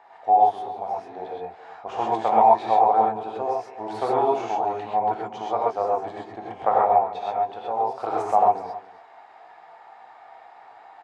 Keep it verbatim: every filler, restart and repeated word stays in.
Kołusuz maskeleri. Ошол тармакты алып жатабыз. Бурсалуу ушул эки миң он төртүнчү жылга да биздин программаны чыгарып жатабыз. Кыргызстандын